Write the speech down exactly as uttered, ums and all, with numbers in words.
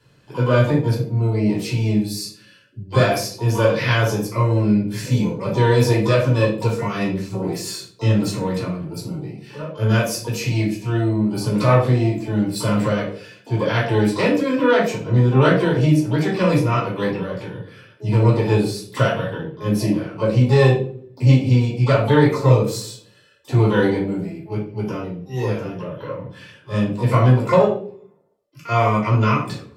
that I think this movie achieves best is that it has its own feel. Like there is a definite, defined voice in the storytelling of this movie. And that's achieved through the cinematography, through the soundtrack, through the actors, and through the direction. I mean, the director, he's Richard Kelly's not a great director. You can look at his track record and see that. But he did, he he, he got very close to a very good movie with, with Donnie, yeah. with Donnie Darko. And if I'm in the cult, uh, I'm not.